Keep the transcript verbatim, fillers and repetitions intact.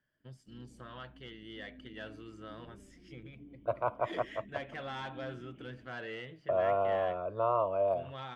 Não, não são aquele, aquele azulzão assim, daquela água azul transparente, né? Que é Ah, não, é. como a